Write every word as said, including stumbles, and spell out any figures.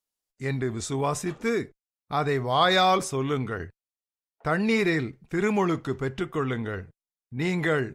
என்று விசுவாசித்து அதை வாயால் சொல்லுங்கள். தண்ணீரில் திருமுழுக்கு பெற்றுக்கொள்ளுங்கள். நீங்கள்